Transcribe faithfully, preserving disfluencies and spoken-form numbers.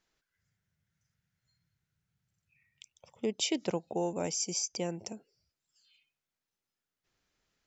включи другого ассистента